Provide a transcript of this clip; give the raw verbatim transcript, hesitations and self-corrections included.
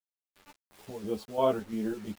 for this water heater, because